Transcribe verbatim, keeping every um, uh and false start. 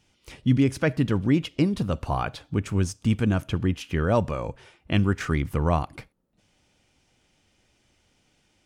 You'd be expected to reach into the pot, which was deep enough to reach to your elbow, and retrieve the rock.